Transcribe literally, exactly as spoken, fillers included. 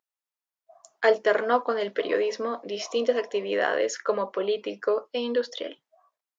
Alternó con el periodismo distintas actividades como político e industrial.